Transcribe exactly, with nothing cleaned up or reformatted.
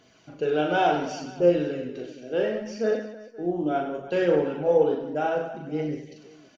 Durante l'analisi delle interferenze, una notevole mole di dati viene